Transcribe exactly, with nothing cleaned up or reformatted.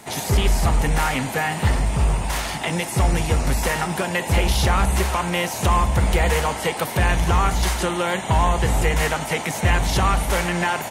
You see it's something I invent, and it's only a percent. I'm gonna take shots, if I miss, I'll forget it. I'll take a fat loss just to learn all that's in it. I'm taking snapshots, learning how to